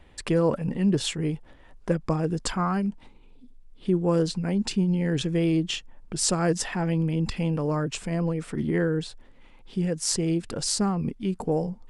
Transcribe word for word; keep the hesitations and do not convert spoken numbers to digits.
skill, and industry that by the time he was nineteen years of age, besides having maintained a large family for years, he had saved a sum equal